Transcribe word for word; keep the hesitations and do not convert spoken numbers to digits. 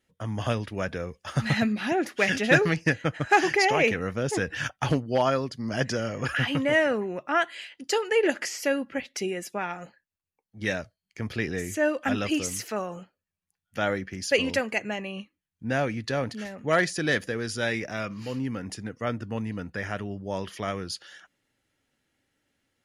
A mild wedo. A mild wedo? me, okay. Strike it, reverse it. A wild meadow. I know. Uh, don't they look so pretty as well? Yeah, completely. So and I love peaceful. Them. Very peaceful. But you don't get many. No, you don't. No. Where I used to live, there was a um, monument, and around the monument, they had all wildflowers.